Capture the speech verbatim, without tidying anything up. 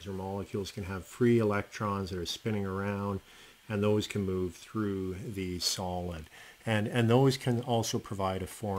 Or molecules can have free electrons that are spinning around, and those can move through the solid. And, and those can also provide a form